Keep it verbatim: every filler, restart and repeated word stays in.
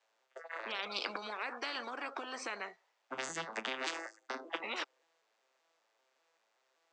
يعني بمعدل مرة كل سنة.